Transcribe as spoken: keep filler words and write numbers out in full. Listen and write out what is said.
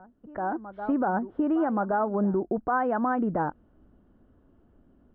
ಶಿವ ಹಿರಿಯ ಮಗ ಒಂದು ಉಪಾಯ ಮಾಡಿದ.